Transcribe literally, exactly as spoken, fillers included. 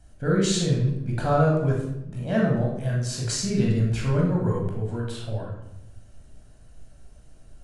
Very soon we caught up with the animal and succeeded in throwing a rope over its horn.